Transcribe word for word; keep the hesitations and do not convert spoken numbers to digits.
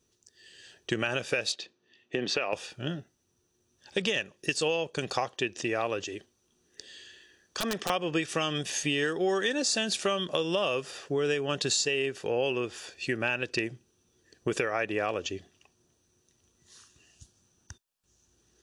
to manifest himself. Again, it's all concocted theology, coming probably from fear, or in a sense from a love where they want to save all of humanity with their ideology.